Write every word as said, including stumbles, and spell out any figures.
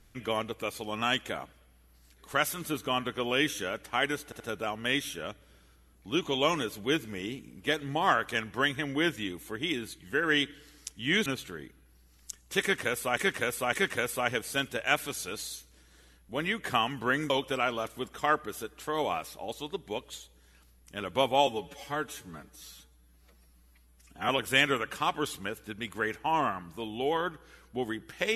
gone to Thessalonica. Crescens has gone to Galatia, Titus to Dalmatia. Luke alone is with me. Get Mark and bring him with you, for he is very used in ministry. Tychicus, Tychicus, Tychicus I have sent to Ephesus. When you come, bring the book that I left with Carpus at Troas, also the books, and above all the parchments. Alexander the coppersmith did me great harm. The Lord will repay